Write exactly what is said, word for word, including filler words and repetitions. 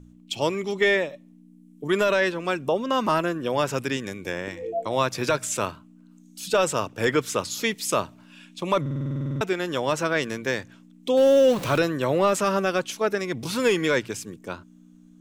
전국에 우리나라에 정말 너무나 많은 영화사들이 있는데 영화 제작사, 투자사, 배급사, 수입사 정말 되는 영화사가 있는데 또 다른 영화사 하나가 추가되는 게 무슨 의미가 있겠습니까?